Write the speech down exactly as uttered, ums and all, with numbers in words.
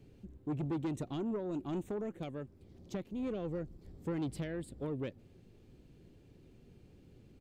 we can begin to unroll and unfold our cover, checking it over for any tears or rip.